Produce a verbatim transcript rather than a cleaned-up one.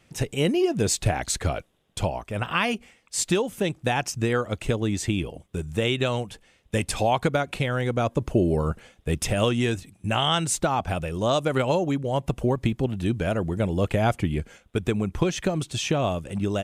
to any of this tax cut talk. And I still think that's their Achilles heel, that they don't, they talk about caring about the poor. They tell you nonstop how they love every, oh, we want the poor people to do better. We're going to look after you. But then when push comes to shove and you let